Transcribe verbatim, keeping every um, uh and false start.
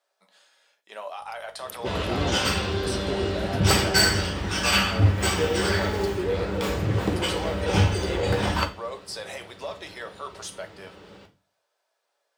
You know, I, I talked a lot about wrote and said, hey, we'd love to hear her perspective